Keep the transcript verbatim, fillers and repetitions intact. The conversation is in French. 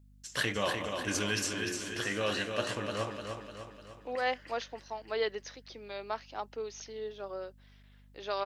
Trégor, désolé, c'est Trégor, j'aime pas trop le genre. Ouais, moi je comprends. Moi il y a des trucs qui me marquent un peu aussi, genre, euh, genre